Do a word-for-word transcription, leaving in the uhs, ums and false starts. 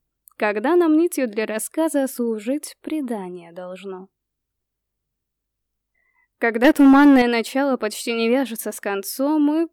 Когда нам нитью для рассказа служить предание должно. Когда туманное начало почти не вяжется с концом, и